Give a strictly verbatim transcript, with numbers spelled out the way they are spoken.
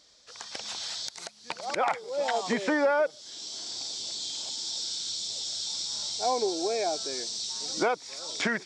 Yeah. You see that? I don't know, way out there. That's two.